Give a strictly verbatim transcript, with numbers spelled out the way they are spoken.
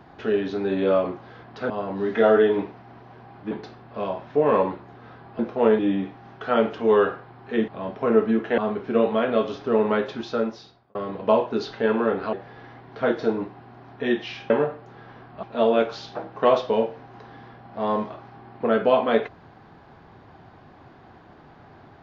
trees in the um, um, regarding the uh, forum and point the Contour eight uh, point of view camera. Um, if you don't mind, I'll just throw in my two cents um, about this camera and how Titan H camera, uh, L X crossbow. Um, when I bought my